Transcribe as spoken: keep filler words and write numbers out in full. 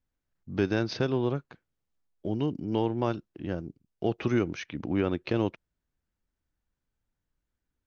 Bedensel olarak onu normal, yani oturuyormuş gibi uyanıkken